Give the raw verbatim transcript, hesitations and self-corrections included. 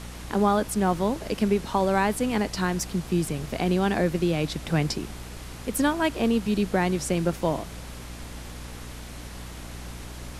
And while it's novel, it can be polarising and at times confusing for anyone over the age of twenty. It's not like any beauty brand you've seen before.